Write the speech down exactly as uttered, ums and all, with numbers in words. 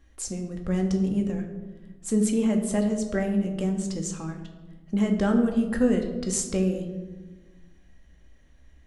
New with Brandon either, since he had set his brain against his heart and had done what he could to stay.